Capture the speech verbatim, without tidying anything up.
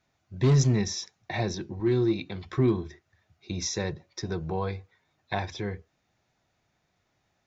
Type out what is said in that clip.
"Business has really improved," he said to the boy after